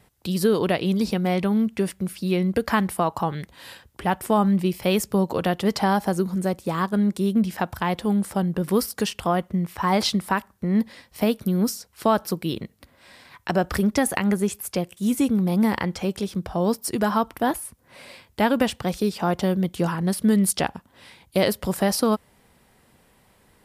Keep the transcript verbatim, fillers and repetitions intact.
Diese oder ähnliche Meldungen dürften vielen bekannt vorkommen. Plattformen wie Facebook oder Twitter versuchen seit Jahren gegen die Verbreitung von bewusst gestreuten falschen Fakten, Fake News, vorzugehen. Aber bringt das angesichts der riesigen Menge an täglichen Posts überhaupt was? Darüber spreche ich heute mit Johannes Münster. Er ist Professor